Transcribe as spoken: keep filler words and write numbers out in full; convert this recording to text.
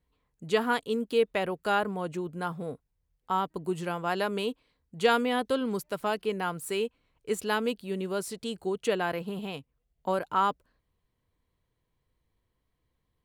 جہاں ان کے پیروکار موجود نہ ہوں آپ گوجرانوالہ میں جامعۃ المصطفٰی کے نام سے اسلامک یونیورسٹی کو چلا رہے ہیں اور آپ